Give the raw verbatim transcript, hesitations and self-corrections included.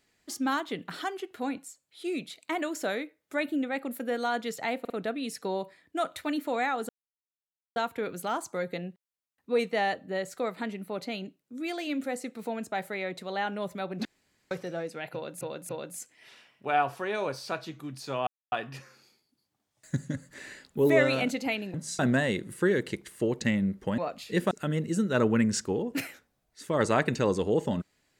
margin, one hundred points, huge, and also breaking the record for the largest A F L W score not twenty-four hours after it was last broken, with uh, the score of one hundred fourteen. Really impressive performance by Freo to allow North Melbourne to both of those records. Swords, swords. Wow, Freo is such a good side. Well, very uh, entertaining. If I may, Freo kicked fourteen points. Watch. If I, I mean, isn't that a winning score? As far as I can tell, as a Hawthorn